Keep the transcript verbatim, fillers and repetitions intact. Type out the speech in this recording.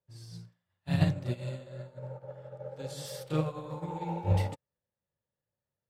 and in the story